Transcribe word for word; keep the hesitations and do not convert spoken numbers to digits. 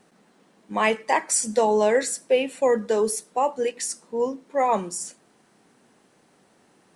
My tax dollars pay for those public school proms.